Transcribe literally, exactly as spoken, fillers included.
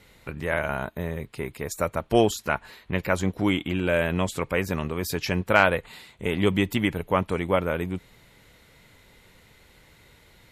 Eh, che, che è stata posta nel caso in cui il nostro paese non dovesse centrare eh, gli obiettivi per quanto riguarda la riduzione